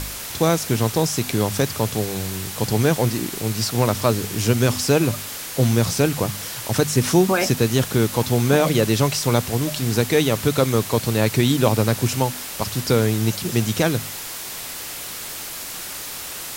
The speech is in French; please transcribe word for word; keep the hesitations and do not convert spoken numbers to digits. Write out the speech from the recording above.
Toi, ce que j'entends, c'est que en fait, quand on, quand on meurt, on dit, on dit souvent la phrase « je meurs seul », on meurt seul, quoi. En fait, c'est faux. Ouais. C'est-à-dire que quand on meurt, il y a des gens qui sont là pour nous, qui nous accueillent, un peu comme quand on est accueilli lors d'un accouchement par toute une équipe médicale.